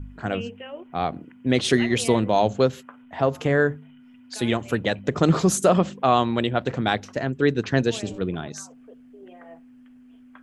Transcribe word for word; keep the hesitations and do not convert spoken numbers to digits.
kind of um, make sure you're still involved with healthcare so you don't forget the clinical stuff um, when you have to come back to M three. The transition is really nice.